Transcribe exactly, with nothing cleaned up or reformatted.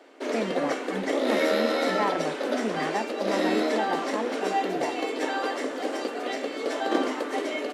S'empra en formacions d'armes combinades com a vehicle d'assalt auxiliar.